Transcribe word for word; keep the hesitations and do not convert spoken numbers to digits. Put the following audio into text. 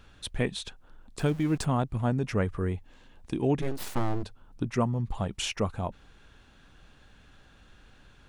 was pitched, Toby retired behind the drapery, the audience frowned, the drum and pipes struck up.